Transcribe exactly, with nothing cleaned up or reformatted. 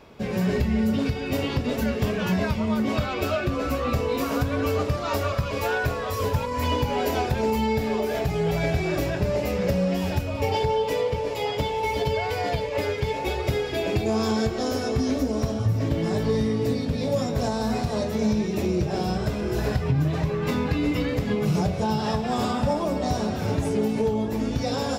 Hata waona sumbukia